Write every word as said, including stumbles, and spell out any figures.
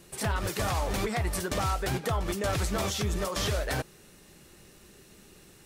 Time to go. We headed to the bar, baby, don't be nervous. No shoes, no shirt.